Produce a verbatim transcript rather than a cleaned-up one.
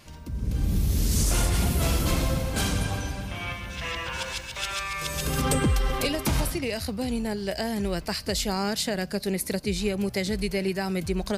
إلى تفاصيل أخبارنا الآن، وتحت شعار شراكة استراتيجية متجددة لدعم الديمقراطية